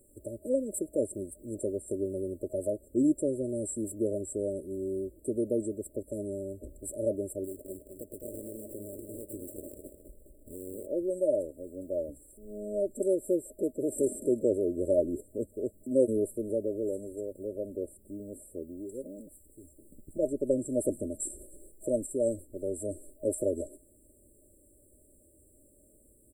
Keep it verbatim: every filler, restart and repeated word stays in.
Tak, ale Maciek też nic, niczego szczególnego nie pokazał. Liczę, że nasi zbiorą się i kiedy dojdzie do spotkania z Arabią Saudyjską. To pokażemy na tym rzeczywiście. Oglądałem, oglądałem. No, troszeczkę, troszeczkę gorzej grali. No, nie jestem zadowolony, że Lewandowski nie strzelił jedenastki. Bardziej podoba mi się następny mecz. Francja, bodajże Australia.